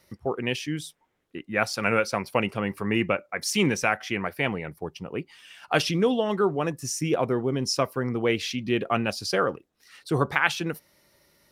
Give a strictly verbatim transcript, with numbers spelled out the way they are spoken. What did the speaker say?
important issues. Yes, and I know that sounds funny coming from me, but I've seen this actually in my family, unfortunately. Uh, she no longer wanted to see other women suffering the way she did unnecessarily. So her passion